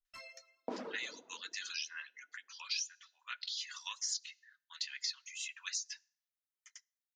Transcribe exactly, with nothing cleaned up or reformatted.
L'aéroport interrégional le plus proche se trouve à Kirovsk, en direction du sud-ouest.